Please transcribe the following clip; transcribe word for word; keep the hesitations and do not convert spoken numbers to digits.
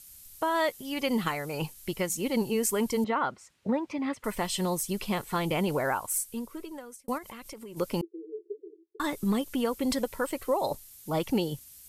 But you didn't hire me because you didn't use LinkedIn Jobs. LinkedIn has professionals you can't find anywhere else, including those who aren't actively looking but might be open to the perfect role, like me.